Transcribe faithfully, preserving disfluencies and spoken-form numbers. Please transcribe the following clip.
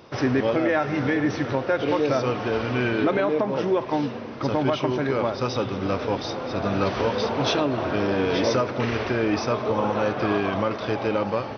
C'est les voilà. premiers arrivés, les supporters, je crois que là... Non mais en tant que joueur, quand, quand on voit comme ça les voit. Ça, ça donne de la force, ça donne de la force. Et ils savent qu'on était, ils savent qu'on a été maltraités là-bas.